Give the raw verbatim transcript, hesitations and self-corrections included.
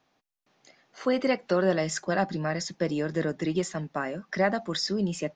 Fue director de la Escuela Primaria Superior de Rodríguez Sampaio, creada por su iniciativa.